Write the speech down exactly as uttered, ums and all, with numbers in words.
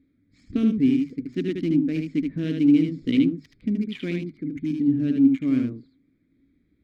Stumpies exhibiting basic herding instincts can be trained to compete in herding trials.